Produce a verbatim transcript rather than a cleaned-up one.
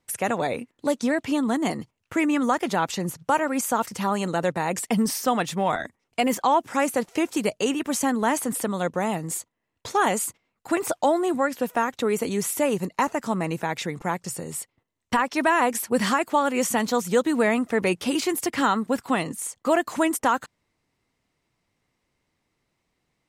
Getaway, like European linen, premium luggage options, buttery soft Italian leather bags, and so much more. And is all priced at fifty to eighty percent less than similar brands. Plus, Quince only works with factories that use safe and ethical manufacturing practices. Pack your bags with high-quality essentials you'll be wearing for vacations to come with Quince. Go to quince dot com.